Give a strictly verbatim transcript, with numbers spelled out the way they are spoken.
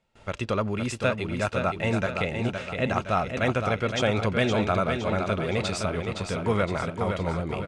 partito laburista e guidata da Enda Kenny, è data al trentatré per cento, ben lontana dal quarantadue per cento necessario per poter governare autonomamente.